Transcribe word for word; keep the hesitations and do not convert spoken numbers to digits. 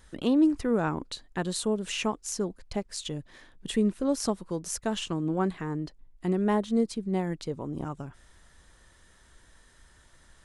aiming throughout at a sort of shot silk texture between philosophical discussion on the one hand and imaginative narrative on the other.